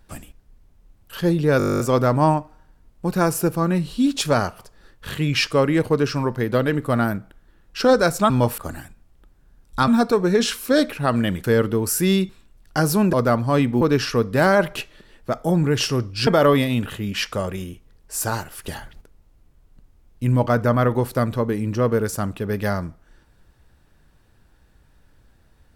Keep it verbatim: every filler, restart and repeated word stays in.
کنی. خیلی از آدما متاسفانه هیچ وقت خویشکاری خودشون رو پیدا نمی کنن، شاید اصلا ماف کنن، اما حتی بهش فکر هم نمی. فردوسی از اون آدم‌هایی بود خودش رو درک و عمرش رو جا برای این خویشکاری صرف کرد. این مقدمه رو گفتم تا به اینجا برسم که بگم